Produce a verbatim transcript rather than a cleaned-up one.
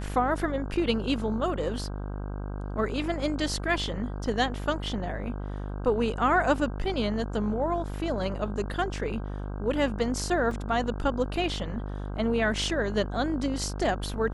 far from imputing evil motives, or even indiscretion, to that functionary, but we are of opinion that the moral feeling of the country would have been served by the publication, and we are sure that undue steps were